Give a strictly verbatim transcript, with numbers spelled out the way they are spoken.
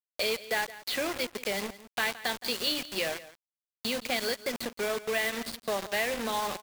is that through this you can find something easier. You can listen to programs for very more